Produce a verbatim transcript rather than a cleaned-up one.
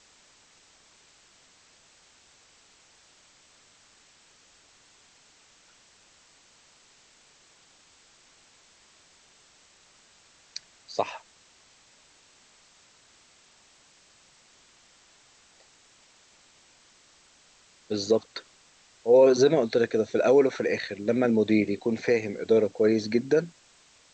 صح. بالظبط. هو زي ما قلت لك كده، في الاول وفي الاخر لما المدير يكون فاهم اداره كويس جدا